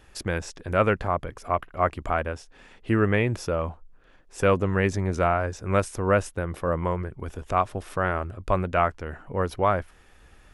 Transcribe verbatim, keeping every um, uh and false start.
dismissed, and other topics op- occupied us, he remained so, seldom raising his eyes, unless to rest them for a moment with a thoughtful frown upon the doctor or his wife.